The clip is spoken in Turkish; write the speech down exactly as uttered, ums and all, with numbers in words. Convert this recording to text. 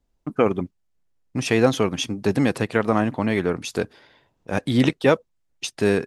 Sordum. Bunu şeyden sordum. Şimdi dedim ya, tekrardan aynı konuya geliyorum işte. Ya iyilik yap, işte